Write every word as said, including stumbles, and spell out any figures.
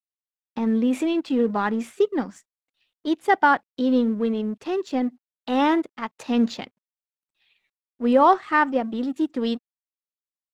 and listening to your body's signals. It's about eating with intention and attention. We all have the ability to eat